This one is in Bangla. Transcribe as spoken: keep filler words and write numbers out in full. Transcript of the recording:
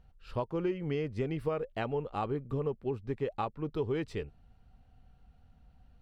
সকলেই মেয়ে জেনিফার এমন আবেগঘন পোস্ট দেখে আপ্লুত হয়েছেন।